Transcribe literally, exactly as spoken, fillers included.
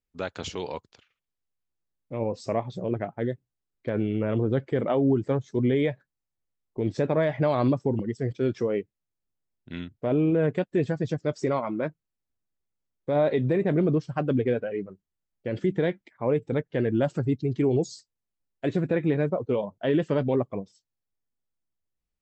ده كشو اكتر. هو الصراحه عشان اقول لك على حاجه، كان انا متذكر اول ثلاث شهور ليا كنت ساعتها رايح نوعا ما فورمه، جسمي كان شادد شويه. امم. فالكابتن شافني، شاف نفسي نوعا ما، فاداني تمرين ما دوش لحد قبل كده تقريبا. كان في تراك حوالي التراك، كان اللفه فيه اتنين كيلو ونص. قال لي شايف التراك اللي هناك بقى؟ قلت له اه. قال لي لف لغايه ما اقول لك خلاص.